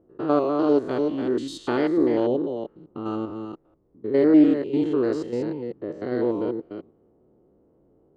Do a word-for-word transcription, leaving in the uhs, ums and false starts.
Uh, understandable, uh, very interesting, and